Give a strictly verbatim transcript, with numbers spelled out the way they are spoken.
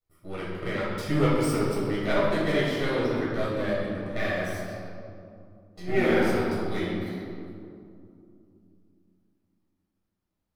What, putting out two episodes a week. I don't think any show has ever done that in the past. Two yeah. episodes a week.